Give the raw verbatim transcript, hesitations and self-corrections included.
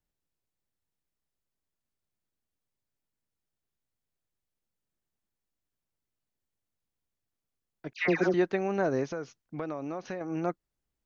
Aquí creo que yo tengo una de esas. Bueno, no sé, no.